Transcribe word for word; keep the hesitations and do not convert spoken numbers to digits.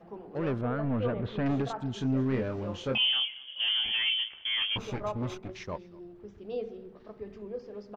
Oliver was at the same distance in the rear when suddenly a six musket shot.